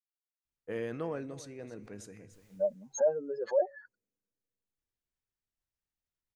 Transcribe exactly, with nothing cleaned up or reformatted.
Eh, no, él no sigue en el P S G. ¿Sabes dónde se fue?